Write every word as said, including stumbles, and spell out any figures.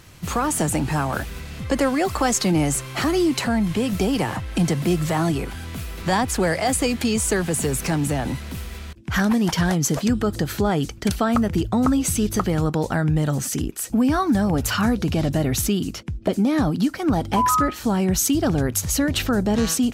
processing power. But the real question is, how do you turn big data into big value? That's where S A P Services comes in. How many times have you booked a flight to find that the only seats available are middle seats? We all know it's hard to get a better seat, but now you can let expert flyer seat alerts search for a better seat